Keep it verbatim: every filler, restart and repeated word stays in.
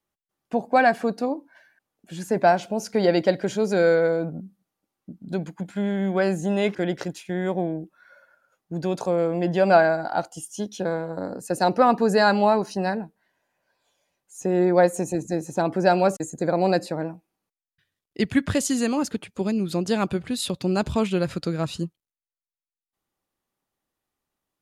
Pourquoi la photo ? Je sais pas, je pense qu'il y avait quelque chose euh, de beaucoup plus ouais, inné que l'écriture ou, ou d'autres euh, médiums euh, artistiques. Euh, ça s'est un peu imposé à moi au final. C'est, ouais, c'est, c'est, c'est, ça s'est imposé à moi, c'est, c'était vraiment naturel. Et plus précisément, est-ce que tu pourrais nous en dire un peu plus sur ton approche de la photographie ?